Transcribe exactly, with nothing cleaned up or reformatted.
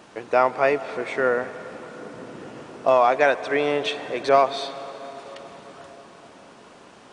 There's downpipe for sure. Oh, I got a three inch exhaust.